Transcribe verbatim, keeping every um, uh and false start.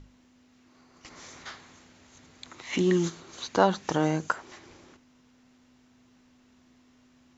фильм стартрек